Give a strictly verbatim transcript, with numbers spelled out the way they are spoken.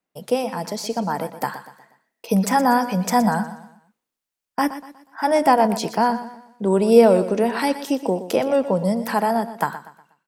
에게 아저씨가 말했다. 괜찮아, 괜찮아. 앗! 하늘다람쥐가 놀이의 얼굴을 핥히고 깨물고는 달아났다.